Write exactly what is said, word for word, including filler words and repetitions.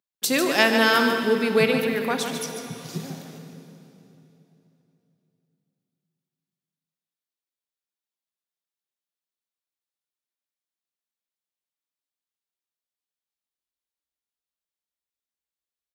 two, and um, we'll be waiting for your questions.